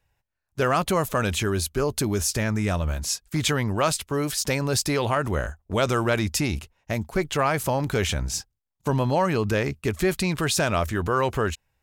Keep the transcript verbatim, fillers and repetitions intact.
Their outdoor furniture is built to withstand the elements, featuring rust-proof stainless steel hardware, weather-ready teak, and quick-dry foam cushions. For Memorial Day, get fifteen percent off your Burrow purchase